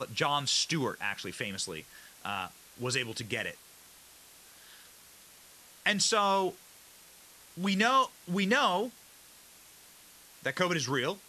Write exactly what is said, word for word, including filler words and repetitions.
But Jon Stewart, actually, famously, uh, was able to get it. And so we know we know that COVID is real.